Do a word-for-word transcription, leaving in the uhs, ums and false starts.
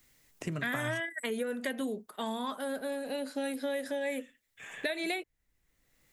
ที่มันอ่าปาโยนกระดูกอ๋อเออเออเออเคยเคยเคยแล้วนี่เล่น